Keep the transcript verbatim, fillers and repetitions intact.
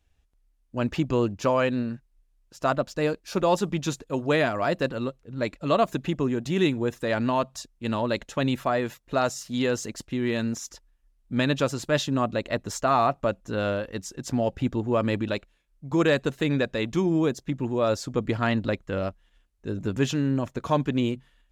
when people join startups, they should also be just aware, right? That a lo- like a lot of the people you're dealing with, they are not, you know, like twenty-five plus years experienced managers, especially not like at the start, but uh, it's it's more people who are maybe like good at the thing that they do. It's people who are super behind like the the, the vision of the company.